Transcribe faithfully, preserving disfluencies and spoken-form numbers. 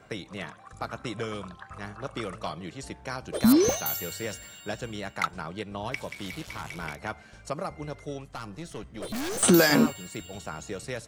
ติเนี่ยปกติเดิมนะเมื่อปีก่อนๆมันอยู่ที่ สิบเก้าจุดเก้า องศาเซลเซียสและจะมีอากาศหนาวเย็นน้อยกว่าปีที่ผ่านมาครับสำหรับอุณหภูมิต่ำที่สุดอยู่ที่ เก้าถึงสิบ องศาเซลเซียส